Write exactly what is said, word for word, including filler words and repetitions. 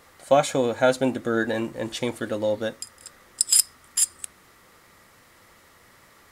The flash hole has been deburred and, and chamfered a little bit.